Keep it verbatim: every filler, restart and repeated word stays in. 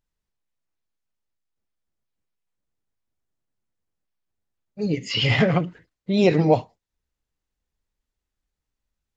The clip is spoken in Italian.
Inizi, firmo.